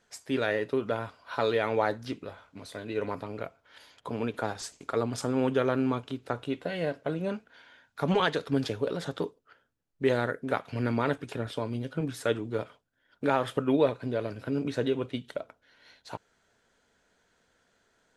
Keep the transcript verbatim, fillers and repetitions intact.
Pasti lah ya, itu udah hal yang wajib lah masalahnya di rumah tangga. Komunikasi. Kalau misalnya mau jalan sama kita-kita ya palingan kamu ajak teman cewek lah satu. Biar nggak kemana-mana pikiran suaminya kan bisa juga. Nggak harus berdua kan jalan, kan bisa aja bertiga.